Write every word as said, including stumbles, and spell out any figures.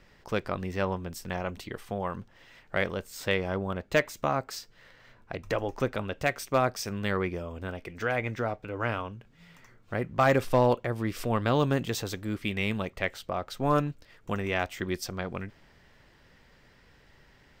click on these elements and add them to your form. Right, let's say I want a text box. I double click on the text box and there we go. And then I can drag and drop it around. Right, by default, every form element just has a goofy name like text box one, one of the attributes I might want to